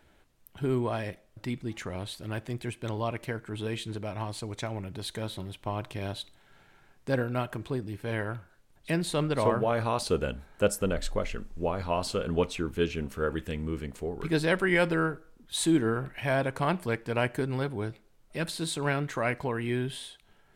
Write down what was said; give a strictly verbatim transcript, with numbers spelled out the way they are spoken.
who I deeply trust, and I think there's been a lot of characterizations about Hassa, which I want to discuss on this podcast, that are not completely fair, and some that so are. So why Hassa then? That's the next question. Why Hassa, and what's your vision for everything moving forward? Because every other suitor had a conflict that I couldn't live with. Emphasis around trichlor use,